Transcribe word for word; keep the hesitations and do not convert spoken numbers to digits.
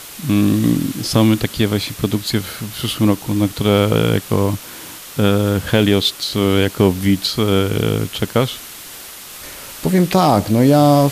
Są takie właśnie produkcje w przyszłym roku, na które jako Helios, jako widz czekasz? Powiem tak, no ja